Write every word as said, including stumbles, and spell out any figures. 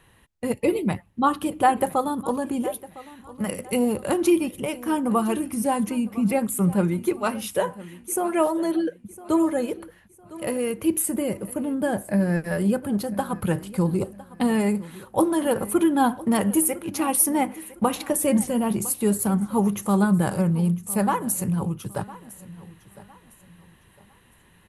E, öyle mi? Marketlerde falan olabilir. E, e, öncelikle karnabaharı güzelce yıkayacaksın tabii ki başta. Sonra onları doğrayıp e, tepside fırında e, yapınca daha pratik oluyor. E, onları fırına e, dizip içerisine başka sebzeler istiyorsan havuç falan da örneğin sever misin havucu da?